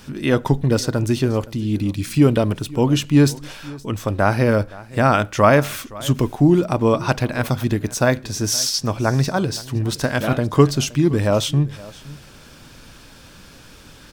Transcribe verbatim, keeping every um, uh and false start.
eher gucken, dass du dann sicher noch die, die, die vier und damit das Bogey spielst. Und von daher, ja, Drive, super cool, aber hat halt einfach wieder gezeigt, das ist noch lange nicht alles. Du musst halt einfach dein kurzes Spiel beherrschen.